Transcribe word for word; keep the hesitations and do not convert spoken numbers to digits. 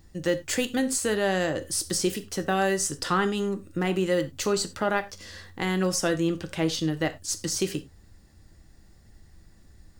the treatments that are specific to those, the timing, maybe the choice of product, and also the implication of that specific.